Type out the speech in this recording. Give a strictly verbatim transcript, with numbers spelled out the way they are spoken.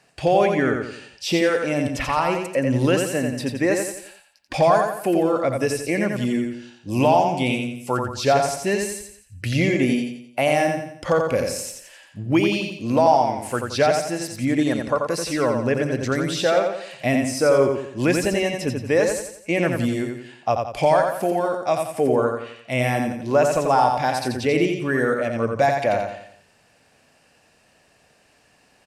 Pull your chair in tight and listen to this part four of this interview, Longing for Justice, Beauty, and Purpose. We long for justice, beauty, and purpose here on Living the Dream Show. And so listen in to this interview, a part four of four, and let's allow Pastor J D Greear and Rebecca